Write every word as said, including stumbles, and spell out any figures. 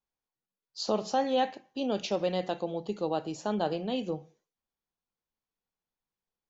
Sortzaileak Pinotxo benetako mutiko bat izan dadin nahi du.